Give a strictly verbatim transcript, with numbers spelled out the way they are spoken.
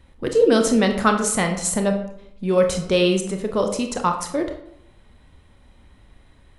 Would you Milton men condescend to send up your today's difficulty to Oxford?